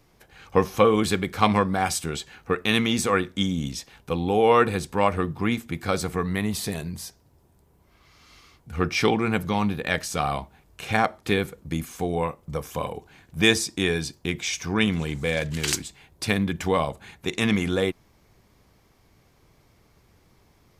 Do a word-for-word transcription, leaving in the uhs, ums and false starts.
Her foes have become her masters. Her enemies are at ease. The Lord has brought her grief because of her many sins. Her children have gone into exile, captive before the foe. This is extremely bad news. ten to twelve. The enemy laid